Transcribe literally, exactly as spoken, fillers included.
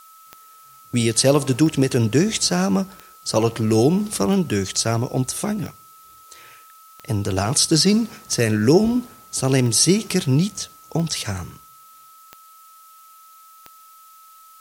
Wie hetzelfde doet met een deugdzame, zal het loon van een deugdzame ontvangen. En de laatste zin, zijn loon zal hem zeker niet ontgaan.